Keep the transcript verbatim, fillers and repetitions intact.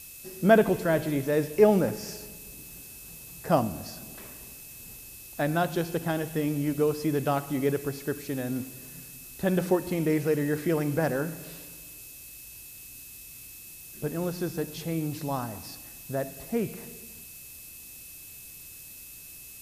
medical tragedies as illness comes. And not just the kind of thing you go see the doctor, you get a prescription, and ten to fourteen days later you're feeling better. But illnesses that change lives, that take